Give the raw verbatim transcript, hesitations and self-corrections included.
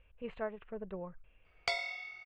He started for the door.